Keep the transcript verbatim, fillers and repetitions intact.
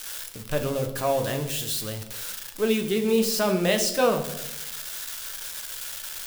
The peddler called anxiously, "Will you give me some mescal?"